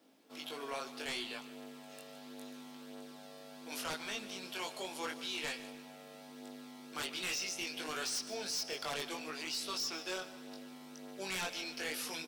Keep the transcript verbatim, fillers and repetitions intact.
Capitolul al treilea. Un fragment dintr-o convorbire, mai bine zis dintr-un răspuns pe care Domnul Hristos îl dă uneia dintre fruntașii